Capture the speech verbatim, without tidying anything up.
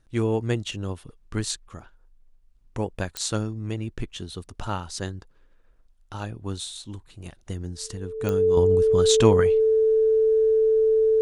Your mention of Biskra brought back so many pictures of the past, and I was looking at them instead of going on with my story.